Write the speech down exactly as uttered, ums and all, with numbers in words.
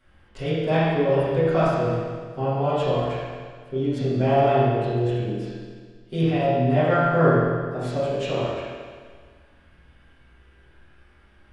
Take that girl into custody on what charge? For using bad language in the streets. He had never heard of such a charge.